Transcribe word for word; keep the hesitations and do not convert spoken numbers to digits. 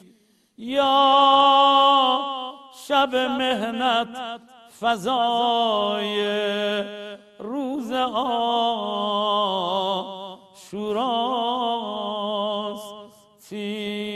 یا شب مهنت فضای روز آشوراست.